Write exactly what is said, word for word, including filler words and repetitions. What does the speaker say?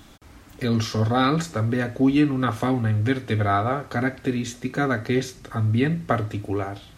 Els sorrals també acullen una fauna invertebrada característica d'aquest ambient particular.